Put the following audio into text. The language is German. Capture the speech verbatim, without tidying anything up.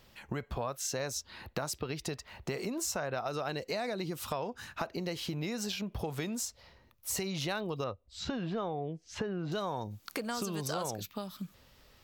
Report says. Das berichtet der Insider. Also eine ärgerliche Frau hat in der chinesischen Provinz Zhejiang oder Zhejiang, Zhejiang. Genauso wird es ausgesprochen.